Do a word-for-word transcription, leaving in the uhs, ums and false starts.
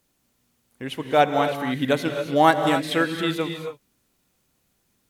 Here's what God wants for you. He doesn't want the uncertainties of